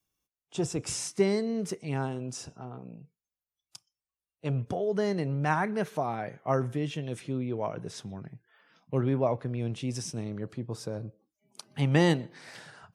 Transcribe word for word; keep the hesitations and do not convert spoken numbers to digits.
just extend and um, embolden and magnify our vision of who you are this morning. Lord, we welcome you in Jesus' name. Your people said, amen.